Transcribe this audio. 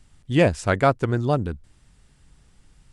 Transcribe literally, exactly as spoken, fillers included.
Yes, I got them in London.